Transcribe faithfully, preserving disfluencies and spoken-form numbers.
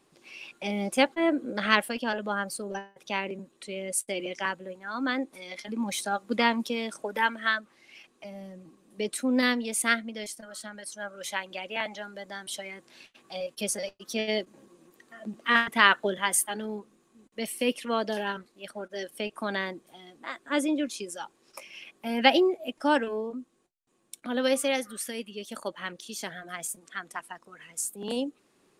طبق حرفایی که حالا با هم صحبت کردیم توی سری قبل و اینا، من خیلی مشتاق بودم که خودم هم بتونم یه سهمی داشته باشم، بتونم روشنگری انجام بدم، شاید کسایی که تعقل هستن و به فکر وادارم یه خورده فکر کنن از اینجور چیزا. و این کار رو حالا با یه سری از دوستای دیگه که خب هم کیش هم هستیم، هم تفکر هستیم،